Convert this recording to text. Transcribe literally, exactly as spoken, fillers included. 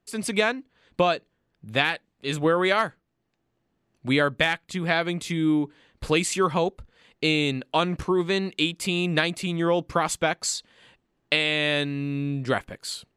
distance again, but that is where we are. We are back to having to place your hope in unproven eighteen, nineteen-year-old prospects and draft picks.